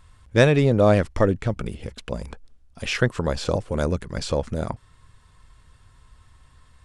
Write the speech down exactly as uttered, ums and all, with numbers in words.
Vanity and I have parted company, he explained. I shrink from myself when I look at myself now.